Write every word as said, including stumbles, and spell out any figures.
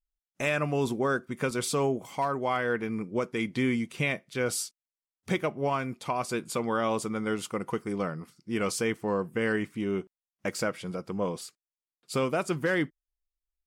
animals work because they're so hardwired in what they do. You can't just pick up one, toss it somewhere else, and then they're just going to quickly learn, you know, save for very few exceptions at the most. So that's a very